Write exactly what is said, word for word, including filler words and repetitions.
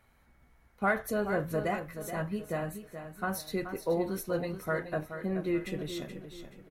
Parts of the Vedic Samhitas constitute the oldest living part of Hindu tradition.